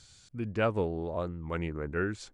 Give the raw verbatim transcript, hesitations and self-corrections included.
the devil on moneylenders.